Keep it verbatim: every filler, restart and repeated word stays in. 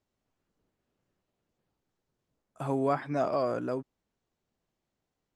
هو احنا اه لو